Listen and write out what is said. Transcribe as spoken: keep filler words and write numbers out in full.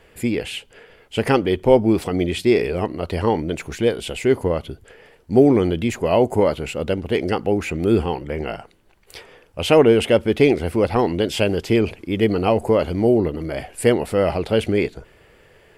firs. Så kom det et påbud fra ministeriet om, at til havnen den skulle slettes af søkortet. Molerne de skulle afkortes, og den måtte ikke engang bruges som nødhavn længere. Og så var det jo skabt betingelser for, at havnen den sandede til, i det man afkortede molerne med femogfyrre til halvtreds meter.